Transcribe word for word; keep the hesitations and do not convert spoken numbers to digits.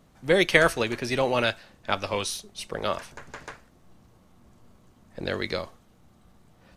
very carefully because you don't want to have the hose spring off. And there we go.